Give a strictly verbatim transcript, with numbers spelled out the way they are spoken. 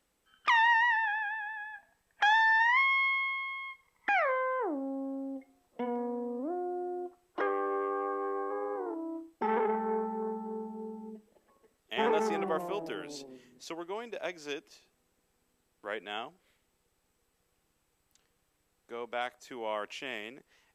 And that's the end of our filters. So we're going to exit right now. Go back to our chain.